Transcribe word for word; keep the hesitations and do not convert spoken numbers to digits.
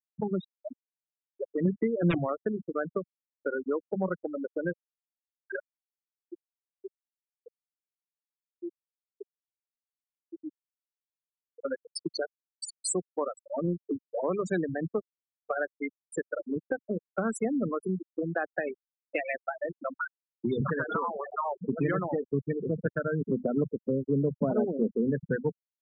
Pues, tienes sí, enamorarte del instrumento, pero yo como recomendaciones, para escuchar su corazón y todos los elementos para que se transmita lo que estás haciendo, no es un data y que le parece nomás. Y es que no, no, tú tienes, no. Que, tú tienes que empezar a disfrutar lo que estás haciendo para claro, que sea un espejo